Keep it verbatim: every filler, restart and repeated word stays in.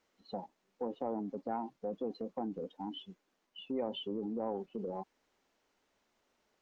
小或效用不佳的这些患者常识，需要使用药物治疗。